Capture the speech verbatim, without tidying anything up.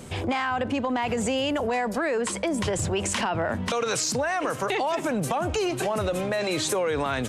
Now to People magazine, where Bruce is this week's cover. Go to the Slammer for Orphan Bunky, one of the many storylines